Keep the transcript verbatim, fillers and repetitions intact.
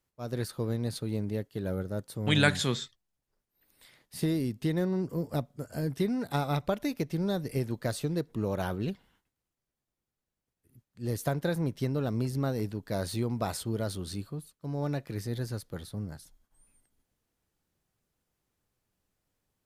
padres jóvenes hoy en día que la verdad Muy son... laxos. Sí, tienen un... un- a- a- tienen, a- aparte de que tienen una educación deplorable, le están transmitiendo la misma educación basura a sus hijos. ¿Cómo van a crecer esas personas?